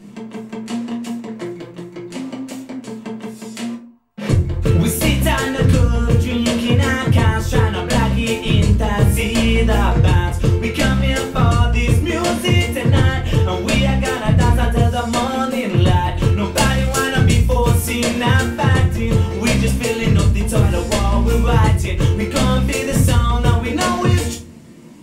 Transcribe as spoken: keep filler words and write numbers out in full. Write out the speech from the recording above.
We sit on the club, drinking our cans, trying to block it in to see the bands. We come here for this music tonight, and we are gonna dance until the morning light. Nobody wanna be forcing and fighting. We just filling up the toilet while we're writing. We can't be the sound, and we know it's